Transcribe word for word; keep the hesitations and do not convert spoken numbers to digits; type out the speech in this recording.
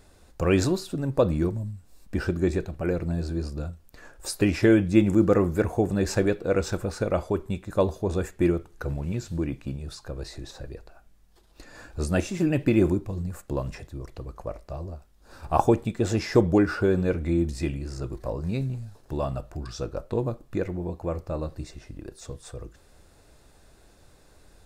Производственным подъемом, пишет газета «Полярная звезда», встречают день выборов в Верховный Совет эр эс эф эс эр охотники колхоза «Вперед! Коммунист» Бурякиневского сельсовета. Значительно перевыполнив план четвертого квартала, охотники с еще большей энергией взялись за выполнение плана пуш-заготовок первого квартала тысяча девятьсот сорок девятого.